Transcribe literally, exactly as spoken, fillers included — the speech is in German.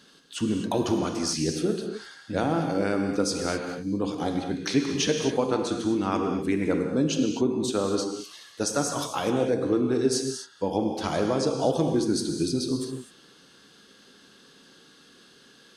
zunehmend automatisiert wird. Ja, ähm, dass ich halt nur noch eigentlich mit Klick- und Chat-Robotern zu tun habe und weniger mit Menschen im Kundenservice, dass das auch einer der Gründe ist, warum teilweise auch im Business-to-Business und